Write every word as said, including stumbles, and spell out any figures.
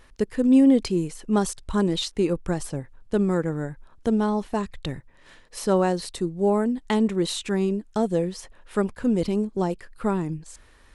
The communities must punish the oppressor, the murderer, the malefactor, so as to warn and restrain others from committing like crimes.